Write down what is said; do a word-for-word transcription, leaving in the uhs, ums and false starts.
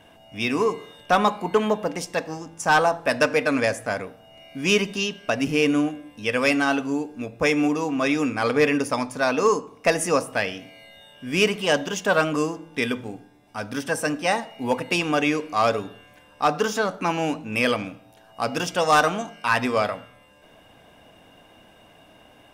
వీరు తమ కుటుంబ ప్రతిష్టకు చాలా పెద్దపీటను వేస్తారు. వీరికి పదిహేను, ఇరవై నాలుగు, ముప్పై మూడు మరియు నలభై రెండు సంవత్సరాలు కలిసి వస్తాయి. వీరికి అదృష్ట రంగు తెలుపు, అదృష్ట సంఖ్య ఒకటి మరియు ఆరు, అదృష్టరత్నము నీలము, అదృష్టవారము ఆదివారం.